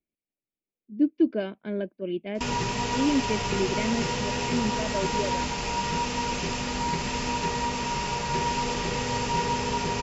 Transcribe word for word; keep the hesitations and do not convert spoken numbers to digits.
Dubto que, en l'actualitat, siguin fets filigranes i estem encara al dia de.